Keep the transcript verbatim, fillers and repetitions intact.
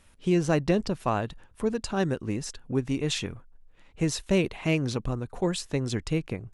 He is identified, for the time at least, with the issue. His fate hangs upon the course things are taking.